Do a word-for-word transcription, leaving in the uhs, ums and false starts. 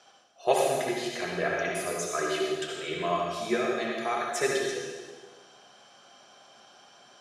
Hoffentlich kann der einfallsreiche Unternehmer hier ein paar Akzente setzen.